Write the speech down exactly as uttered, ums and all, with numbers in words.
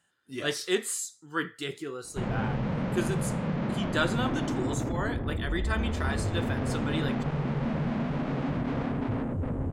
Yes. Like, it's ridiculously bad. Because it's... He doesn't have the tools for it. Like, every time he tries to defend somebody, like...